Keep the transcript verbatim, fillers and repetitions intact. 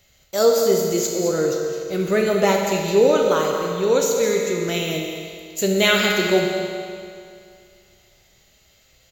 else's disorders and bring them back to your life and your spiritual man to now have to go